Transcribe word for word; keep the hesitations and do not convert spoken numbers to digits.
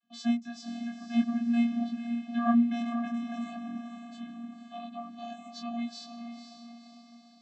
Saint, this is your neighborhood neighbors. There are many to uh, our lives. Always.